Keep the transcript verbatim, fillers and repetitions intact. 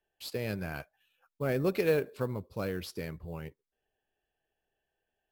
understand that. When I look at it from a player standpoint,